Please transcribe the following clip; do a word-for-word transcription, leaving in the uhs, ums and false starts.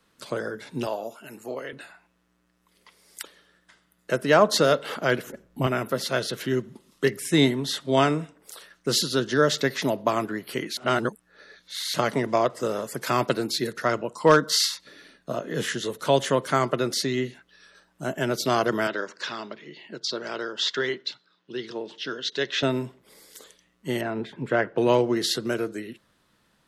declared null and void. At the outset, I want to emphasize a few big themes. One, this is a jurisdictional boundary case. Not talking about the, the competency of tribal courts, uh, issues of cultural competency, uh, and it's not a matter of comedy. It's a matter of straight legal jurisdiction. And in fact, below we submitted the